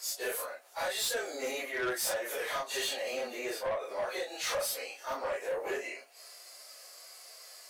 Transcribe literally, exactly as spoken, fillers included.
It's different. I just know many of you are excited for the competition A M D has brought to the market, and trust me, I'm right there with you.